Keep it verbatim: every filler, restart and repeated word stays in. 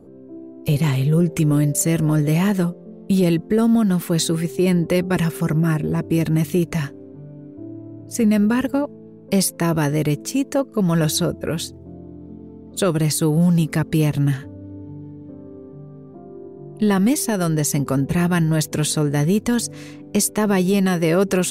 Era el último en ser moldeado y el plomo no fue suficiente para formar la piernecita. Sin embargo, estaba derechito como los otros, sobre su única pierna. La mesa donde se encontraban nuestros soldaditos estaba llena de otros